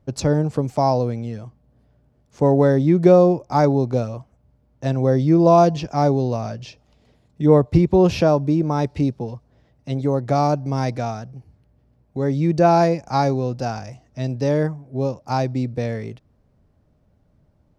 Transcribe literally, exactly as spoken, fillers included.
return from following you. For where you go, I will go, and where you lodge, I will lodge. Your people shall be my people, and your God my God. Where you die, I will die, and there will I be buried.